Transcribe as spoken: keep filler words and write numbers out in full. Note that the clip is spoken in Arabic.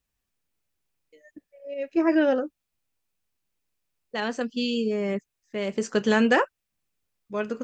إيه، في حاجة غلط. لا مثلا في في, في اسكتلندا برضو